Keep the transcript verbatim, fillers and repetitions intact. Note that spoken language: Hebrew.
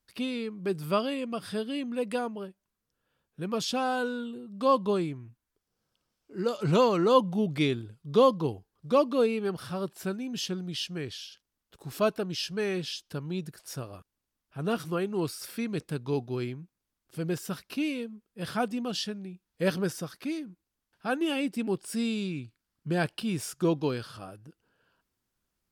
עוסקים בדברים אחרים לגמרי. למשל, גוגויים. לא, לא, לא גוגל, גוגו. גוגויים הם חרצנים של משמש. תקופת המשמש תמיד קצרה. אנחנו היינו אוספים את הגוגויים ומשחקים אחד עם השני. איך משחקים? אני הייתי מוציא מהכיס גוגו אחד,